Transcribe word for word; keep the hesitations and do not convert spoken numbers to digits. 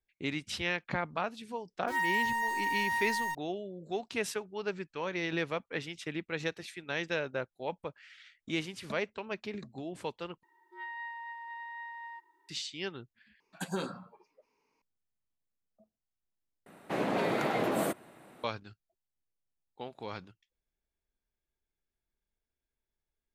Ele tinha acabado de voltar mesmo e, e fez o gol, o gol que ia ser o gol da vitória, ia levar a gente ali para as retas finais da, da Copa, e a gente vai e toma aquele gol, faltando assistindo. Concordo, concordo.